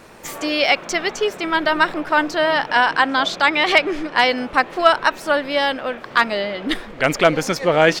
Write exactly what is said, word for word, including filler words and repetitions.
Die Activities, die man da machen konnte, äh, an einer Stange hängen, einen Parcours absolvieren und angeln. Ganz klar im Businessbereich.